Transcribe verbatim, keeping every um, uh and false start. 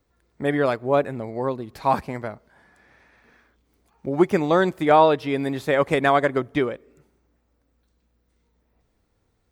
Maybe you're like, what in the world are you talking about? Well, we can learn theology and then just say, okay, now I got to go do it.